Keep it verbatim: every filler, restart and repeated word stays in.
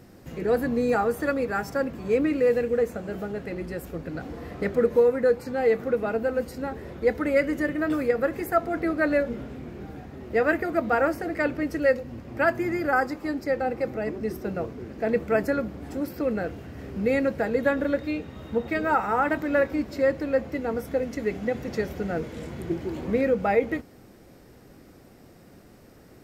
ఈరోజు నీ అవసరం ఈ రాష్ట్రానికి ఏమీ లేదని కూడా ఈ సందర్భంగా తెలియజేసుకుంటున్నా. ఎప్పుడు కోవిడ్ వచ్చినా, ఎప్పుడు వరదలు వచ్చినా, ఎప్పుడు ఏది జరిగినా నువ్వు ఎవరికి సపోర్టివ్గా లేవు, ఎవరికి ఒక భరోసాను కల్పించలేదు. ప్రతిదీ రాజకీయం చేయడానికే ప్రయత్నిస్తున్నావు. కానీ ప్రజలు చూస్తూ ఉన్నారు. నేను తల్లిదండ్రులకి, ముఖ్యంగా ఆడపిల్లలకి చేతులెత్తి నమస్కరించి విజ్ఞప్తి చేస్తున్నాను. మీరు బయట